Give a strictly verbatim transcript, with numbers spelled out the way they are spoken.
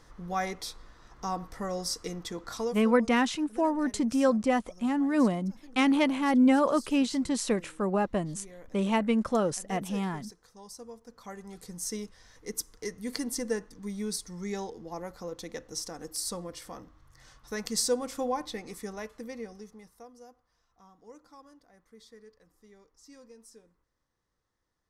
white um, pearls into colorful. They were dashing forward to deal death and ruin and had had no occasion to search for weapons. They had been close at hand. Close-up of the card, and you can see it's it, you can see that we used real watercolor to get this done. It's so much fun. Thank you so much for watching. If you liked the video, leave me a thumbs up um, or a comment. I appreciate it, and see you, see you again soon.